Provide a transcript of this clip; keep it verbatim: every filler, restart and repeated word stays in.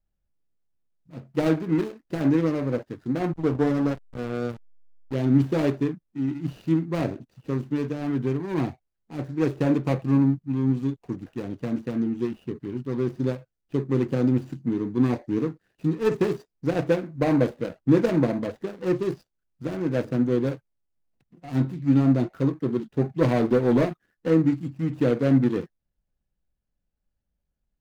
Bak, geldin mi kendini bana bırakacaksın. Ben burada bu aralar e, yani müsaitim. E, işim var. Çalışmaya devam ediyorum ama artık biraz kendi patronluğumuzu kurduk yani. Kendi kendimize iş yapıyoruz. Dolayısıyla çok böyle kendimi sıkmıyorum, bunu atmıyorum. Şimdi Efes zaten bambaşka. Neden bambaşka? Efes zannedersen böyle antik Yunan'dan kalıp da böyle toplu halde olan en büyük iki üç yerden biri.